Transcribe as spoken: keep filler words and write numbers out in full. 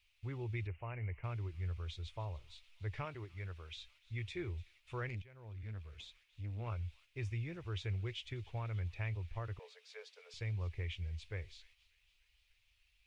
We will be defining the conduit universe as follows. The conduit universe, U two, for any general universe, U one, is the universe in which two quantum entangled particles exist in the same location in space.